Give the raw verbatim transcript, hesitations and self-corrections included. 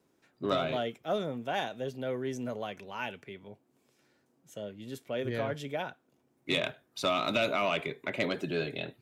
Right. But, like, other than that, there's no reason to, like, lie to people. So you just play the yeah. cards you got. Yeah. So that I like it. I can't wait to do it again.